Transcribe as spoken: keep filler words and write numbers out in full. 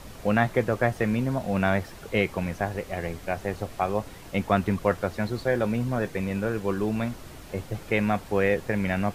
Una vez que toca ese mínimo, una vez eh, comienzas a registrarse esos pagos, en cuanto a importación sucede lo mismo, dependiendo del volumen, este esquema puede terminar no